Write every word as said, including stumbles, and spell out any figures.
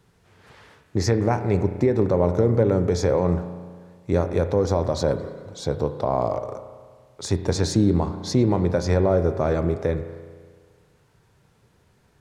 niin sen niin kuin tietyllä tavalla kömpelömpi se on ja, ja toisaalta se, se, tota, sitten se siima, siima, mitä siihen laitetaan ja miten,